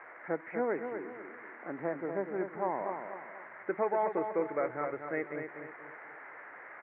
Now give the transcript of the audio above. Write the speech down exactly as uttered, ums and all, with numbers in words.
her purity, and her intercessory power. The Pope also spoke about how the saintly